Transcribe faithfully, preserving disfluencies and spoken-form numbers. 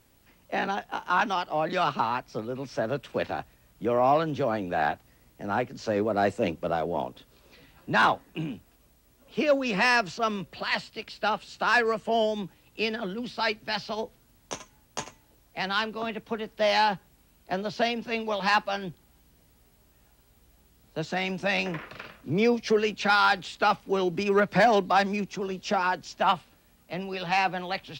And I, are not all your hearts a little set a-twitter? You're all enjoying that, and I can say what I think, but I won't. Now, here we have some plastic stuff, styrofoam, in a lucite vessel, and I'm going to put it there, and the same thing will happen. The same thing. Mutually charged stuff will be repelled by mutually charged stuff, and we'll have an electric